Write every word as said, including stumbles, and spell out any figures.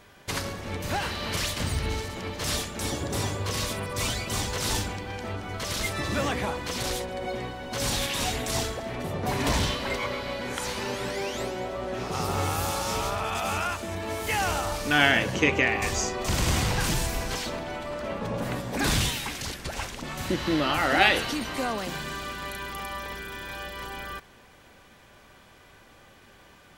Alright, kick ass. Alright. Keep going.